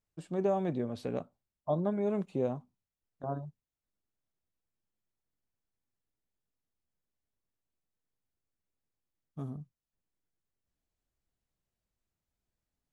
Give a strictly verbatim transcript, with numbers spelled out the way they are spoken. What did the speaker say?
Düşmeye devam ediyor mesela. Anlamıyorum ki ya. Yani hı hı.